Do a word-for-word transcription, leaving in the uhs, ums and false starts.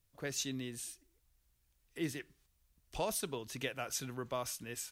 question is, is it possible to get that sort of robustness